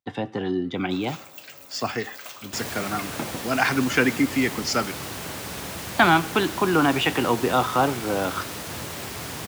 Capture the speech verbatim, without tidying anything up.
دفاتر الجمعيات. صحيح أتذكر نعم، وأنا أحد المشاركين فيها كنت سابقا. تمام، كل كلنا بشكل أو بآخر